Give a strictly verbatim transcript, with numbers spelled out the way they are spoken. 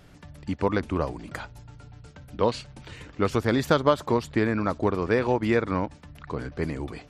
y por lectura única. Dos. Los socialistas vascos tienen un acuerdo de gobierno con el P N V.